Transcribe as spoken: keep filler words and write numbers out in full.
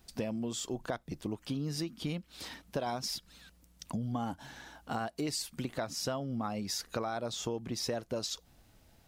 temos o capítulo quinze, que traz uma uh, explicação mais clara sobre certas